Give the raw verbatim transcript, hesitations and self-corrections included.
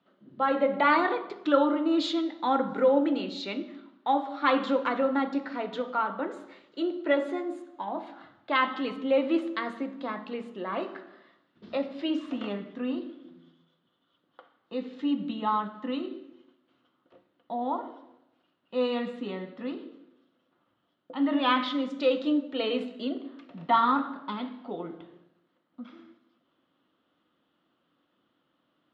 by the direct chlorination or bromination of hydro aromatic hydrocarbons in presence of catalyst, Lewis acid catalyst like F e C l three, F e B r three or A l C l three, and the reaction is taking place in dark and cold.